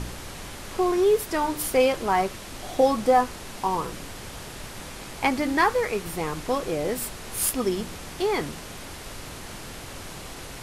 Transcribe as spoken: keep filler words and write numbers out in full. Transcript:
Please don't say it like hold on. And another example is sleep in.